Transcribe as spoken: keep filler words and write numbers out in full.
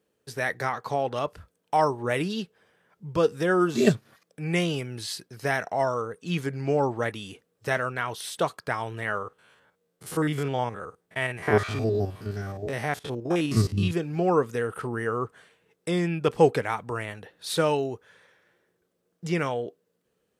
that got called up are ready, but there's yeah. names that are even more ready that are now stuck down there for even longer and have to, they have to waste mm-hmm. even more of their career in the Polkadot brand. So, you know,